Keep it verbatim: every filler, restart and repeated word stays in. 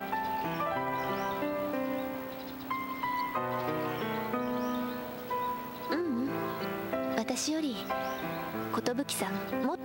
うん、私より寿さんもっと